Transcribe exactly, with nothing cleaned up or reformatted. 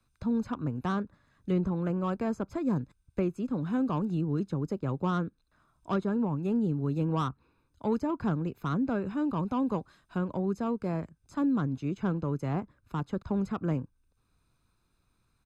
通緝名單，聯同另外嘅十七人被指同香港議會組織有關。外長黃英賢回應話，澳洲強烈反對香港當局向澳洲嘅親民主倡導者發出通緝令。